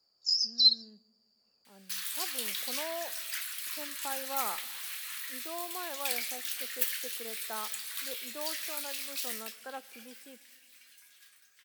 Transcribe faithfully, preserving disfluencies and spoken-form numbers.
うーん、あの、多分この先輩は、異動前は優しく接してくれた。で、異動して同じ部署になったら厳しい